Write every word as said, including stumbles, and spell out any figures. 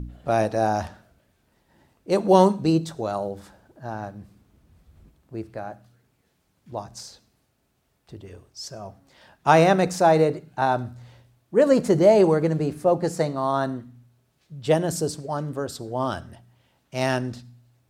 But uh, it won't be twelve. Um, we've got lots to do. So I am excited. Um, really today we're going to be focusing on Genesis one verse one. And